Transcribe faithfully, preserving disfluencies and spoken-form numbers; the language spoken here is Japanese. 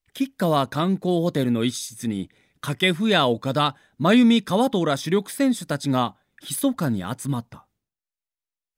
吉川観光ホテルの一室に掛布や岡田、真由美、川藤ら主力選手たちが密かに集まった。